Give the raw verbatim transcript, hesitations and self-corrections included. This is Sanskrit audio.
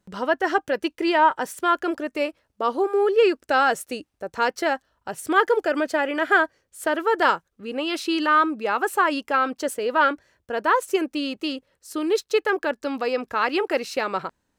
भवतः प्रतिक्रिया अस्माकं कृते बहुमूल्ययुक्ता अस्ति, तथा च अस्माकं कर्मचारिणः सर्वदा विनयशीलां व्यावसायिकां च सेवां प्रदास्यन्ति इति सुनिश्चितं कर्तुं वयं कार्यं करिष्यामः।